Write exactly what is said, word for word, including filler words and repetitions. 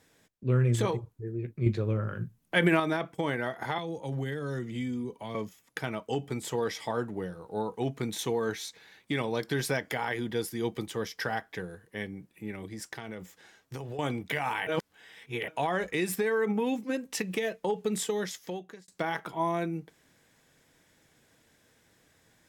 learning so, that they need to learn. I mean, on that point, how aware are you of kind of open source hardware or open source, you know, like there's that guy who does the open source tractor and, you know, he's kind of the one guy. Yeah. Are, is there a movement to get open source focused back on